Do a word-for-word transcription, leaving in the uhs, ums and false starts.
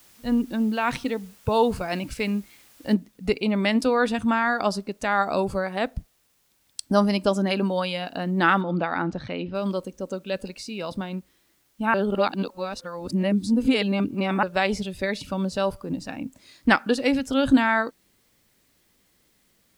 een, een laagje erboven. En ik vind een, de Inner Mentor, zeg maar, als ik het daarover heb, dan vind ik dat een hele mooie uh, naam om daar aan te geven. Omdat ik dat ook letterlijk zie als mijn ja, de wijzere versie van mezelf kunnen zijn. Nou, dus even terug naar